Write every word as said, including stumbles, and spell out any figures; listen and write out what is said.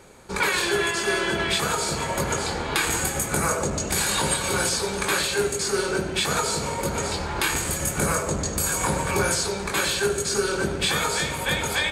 Apply some pressure to the chest.